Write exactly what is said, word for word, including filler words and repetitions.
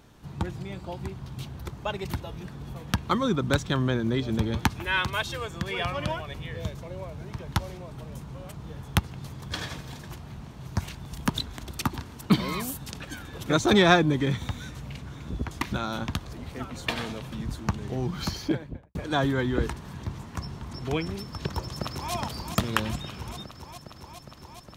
Where's me and Kobe? About to get the W. I'm really the best cameraman in the nation, nigga. Nah, my shit was elite. I don't really want to hear it. Yeah, twenty-one. You good? twenty-one, twenty-one. That's on your head, nigga. Nah. You can't be swimming enough for YouTube, nigga. Oh, shit. Nah, you're right, you're right. Boing. Yeah.